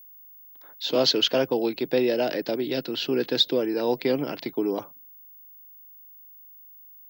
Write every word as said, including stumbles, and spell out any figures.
Zoaz euskarako Wikipediara eta bilatu zure testuari dagokion artikulua.